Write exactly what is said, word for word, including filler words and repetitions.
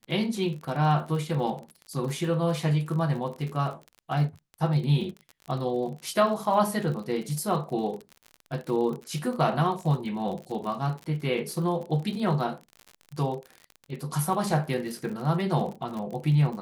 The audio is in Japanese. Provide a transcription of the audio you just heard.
エンジンからどうしても、その後ろの車軸まで持っていくために、あの、下を這わせるので、実はこう、あと軸が何本にもこう曲がってて、そのオピニオンが、と、えっと、かさばしゃっていうんですけど、斜めの、あのオピニオンが